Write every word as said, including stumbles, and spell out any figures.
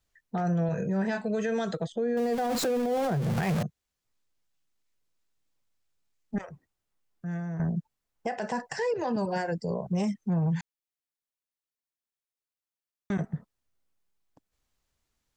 あの、よんひゃくごじゅうまんとかそういう値段するものなんじゃないの？うん。うん。やっぱ高いものがあるとね。うん。うん。